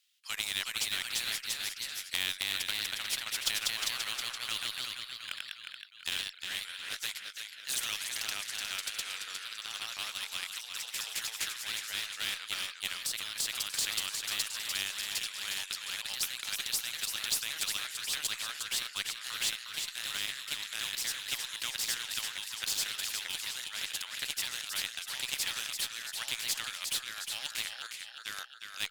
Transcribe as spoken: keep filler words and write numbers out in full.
putting it in perspective, and and coming to understand what we're building. I think it's really good job to have it on like like culture, right, right, right. You know, single, single, single, single, win, win, like all things. I just think, just like, just think, just like, there's like art, there's like a person, right? People don't care, people don't care, don't necessarily feel over it, right? Don't get together, right? Working together, working startups, they're all there. They're, they're like.